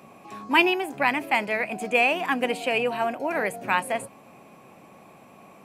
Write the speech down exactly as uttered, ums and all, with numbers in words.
My name is Brenna Fender, and today I'm going to show you how an order is processed